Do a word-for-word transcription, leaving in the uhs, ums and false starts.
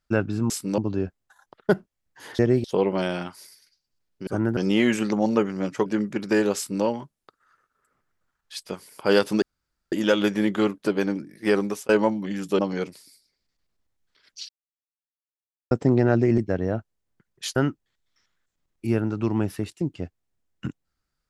Bizim aslında buluyor. Nereye Sorma ya. Sen ne Ben niye üzüldüm onu da bilmiyorum. Çok değil biri değil aslında ama işte hayatında ilerlediğini görüp de benim yanında saymam yüzlanamıyorum. zaten genelde lider ya. İşte yerinde durmayı seçtin ki.